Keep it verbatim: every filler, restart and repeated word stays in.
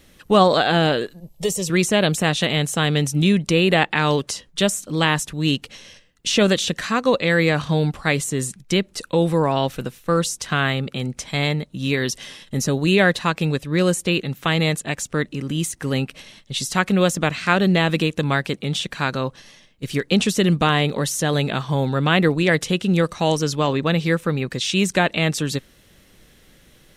Well, uh, this is Reset. I'm Sasha Ann Simons. New data out just last week show that Chicago area home prices dipped overall for the first time in ten years. And so we are talking with real estate and finance expert Elise Glink, and she's talking to us about how to navigate the market in Chicago if you're interested in buying or selling a home. Reminder, we are taking your calls as well. We want to hear from you because she's got answers. If